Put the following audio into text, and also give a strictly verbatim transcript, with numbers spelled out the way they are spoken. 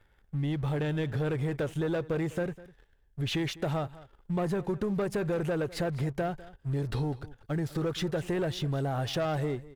मी भाड्याने घर घेत असलेला परिसर, विशेषतः माझ्या कुटुंबाच्या गरजा लक्षात घेता निर्धोक आणि सुरक्षित असेल अशी मला आशा आहे.